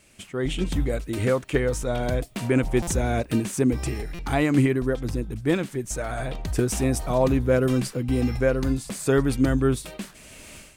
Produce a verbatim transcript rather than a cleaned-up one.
You got the healthcare side, benefit side, and the cemetery. I am here to represent the benefit side to assist all the veterans, again, the veterans, service members,